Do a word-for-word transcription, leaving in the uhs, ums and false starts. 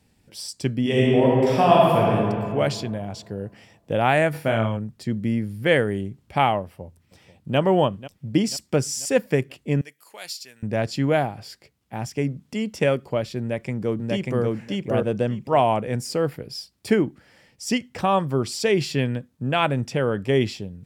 to be a more confident question asker that I have found to be very powerful. Number one, be specific in the question that you ask. Ask a detailed question that can go deeper, can go deeper rather than broad and surface. Two, seek conversation, not interrogation.